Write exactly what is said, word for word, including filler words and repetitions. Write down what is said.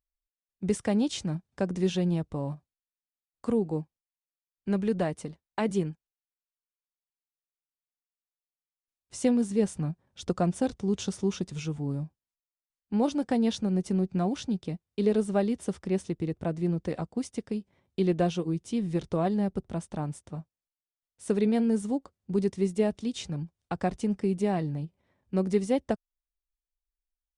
Бесконечно, как движение по кругу. Наблюдатель. один. Всем известно, что концерт лучше слушать вживую. Можно, конечно, натянуть наушники или развалиться в кресле перед продвинутой акустикой, или даже уйти в виртуальное подпространство. Современный звук будет везде отличным, а картинка идеальной, но где взять такой